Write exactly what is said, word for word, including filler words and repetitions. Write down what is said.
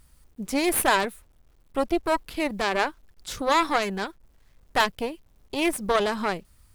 যে সার্ভ প্রতিপক্ষের দ্বারা ছোঁয়া হয় না তাকে এস বলা হয়।